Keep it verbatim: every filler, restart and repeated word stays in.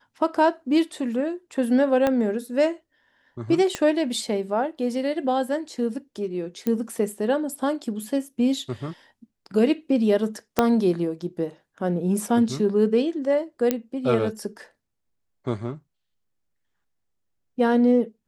Fakat bir türlü çözüme varamıyoruz ve Hı bir hı. de şöyle bir şey var. Geceleri bazen çığlık geliyor. Çığlık sesleri ama sanki bu ses bir Hı hı. garip bir yaratıktan geliyor gibi. Hani Hı insan hı. çığlığı değil de garip bir Evet. yaratık. Hı hı. Yani